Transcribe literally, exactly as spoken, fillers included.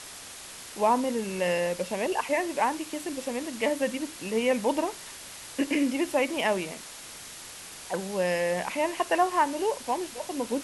واعمل البشاميل. احيانا بيبقى عندي اكياس البشاميل الجاهزه دي بت... اللي هي البودره دي بتساعدني قوي يعني. واحيانا حتى لو هعمله فهو مش بياخد مجهود